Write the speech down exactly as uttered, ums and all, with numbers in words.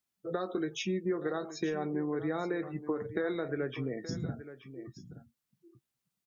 Dato l'eccidio grazie al memoriale di Portella della Ginestra.